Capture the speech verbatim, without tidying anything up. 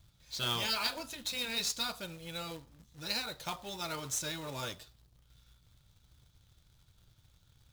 So yeah, I went through T N A stuff, and you know, they had a couple that I would say were like